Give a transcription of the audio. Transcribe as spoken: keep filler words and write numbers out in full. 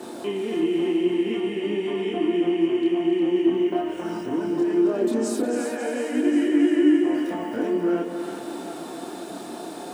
When the light is fading and